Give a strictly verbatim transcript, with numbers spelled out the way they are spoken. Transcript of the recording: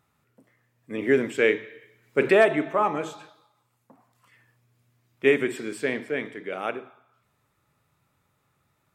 And then you hear them say, "But Dad, you promised." David said the same thing to God.